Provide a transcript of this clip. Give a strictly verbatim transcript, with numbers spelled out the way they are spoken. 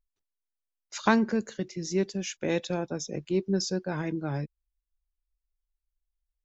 Franke kritisierte später, dass Ergebnisse geheim gehalten wurden.